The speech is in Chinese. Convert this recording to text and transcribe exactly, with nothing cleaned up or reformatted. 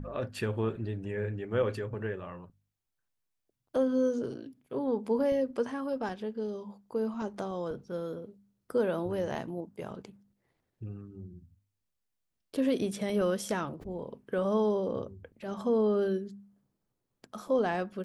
呃，结婚，你你你没有结婚这一栏吗？呃，我不会，不太会把这个规划到我的个人未嗯来目标里。嗯就是以前有想过，然后，嗯然后后来不